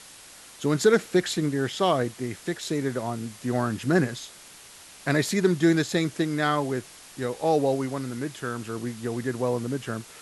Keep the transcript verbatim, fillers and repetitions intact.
So instead of fixing their side, they fixated on the Orange Menace. And I see them doing the same thing now with, you know, oh, well, we won in the midterms, or we, you know, we did well in the midterm.